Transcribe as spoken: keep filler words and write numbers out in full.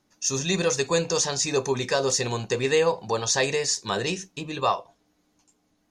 Sus libros de cuentos han sido publicados en Montevideo, Buenos Aires, Madrid y Bilbao.